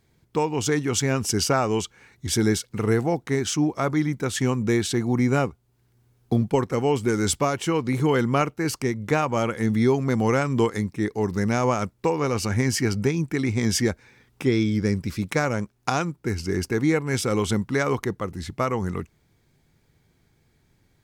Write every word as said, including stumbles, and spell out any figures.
todos ellos sean cesados y se les revoque su habilitación de seguridad. Un portavoz de despacho dijo el martes que Gabbard envió un memorando en que ordenaba a todas las agencias de inteligencia que identificaran antes de este viernes a los empleados que participaron en los